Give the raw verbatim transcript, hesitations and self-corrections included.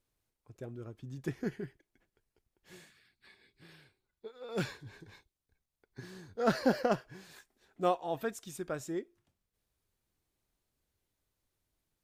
En termes de rapidité. Non, en fait, ce qui s'est passé,